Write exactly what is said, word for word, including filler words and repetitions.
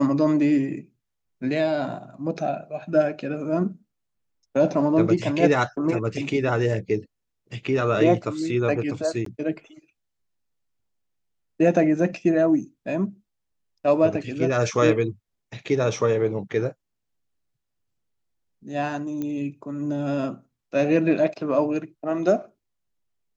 رمضان دي ليها متعة لوحدها كده، فاهم؟ صلاة رمضان طب ما دي كان تحكي ليها لي ع- طب كمية ما تحكي لي عليها كده، احكي لي على ليها اي كمية تفصيلة من تجهيزات التفاصيل. كده كتير، ليها تجهيزات كتير أوي، فاهم؟ أو بقى طب ما تحكي لي تجهيزات على شوية حرفية. منهم، احكي لي على شوية منهم كده. يعني كنا، ده غير الأكل بقى وغير الكلام ده،